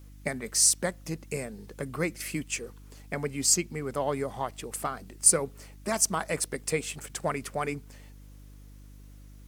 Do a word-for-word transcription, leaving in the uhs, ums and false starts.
and expected end, a great future. And when you seek me with all your heart, you'll find it. So that's my expectation for twenty twenty.